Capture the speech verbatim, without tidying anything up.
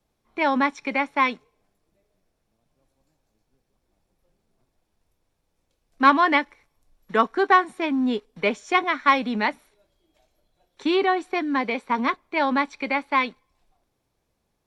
でお待ちください。まもなくろくばん線に列車が入ります。黄色い線まで下がってお待ちください。